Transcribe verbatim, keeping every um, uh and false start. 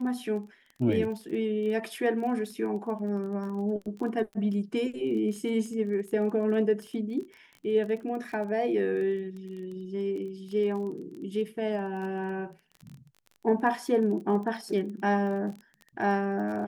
formation. Et, Oui. en- et actuellement, je suis encore euh, en en comptabilité et c'est c'est- c'est encore loin d'être fini. Et avec mon travail, euh, j'ai j'ai en- j'ai fait euh, en partiel, en partiel. Euh, euh,